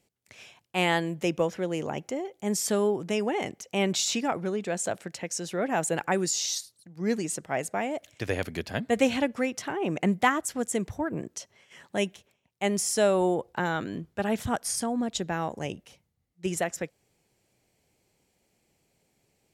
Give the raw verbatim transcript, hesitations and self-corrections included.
And they both really liked it. And so they went. And she got really dressed up for Texas Roadhouse. And I was sh- really surprised by it. Did they have a good time? But they had a great time. And that's what's important. Like, and so, um, but I thought so much about like these expectations.